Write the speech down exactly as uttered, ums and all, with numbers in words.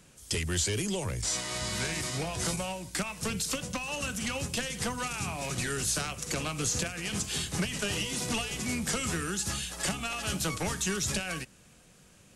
Tabor City, Lawrence. Big welcome all conference football at the OK Corral. Your South Columbus Stallions meet the East Bladen Cougars. Come out and support your Stallions.